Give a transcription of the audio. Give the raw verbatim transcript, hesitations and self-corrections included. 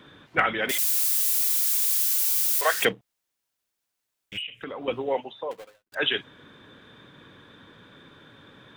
نعم يعني مركب. الشق الأول هو مصادرة يعني أجل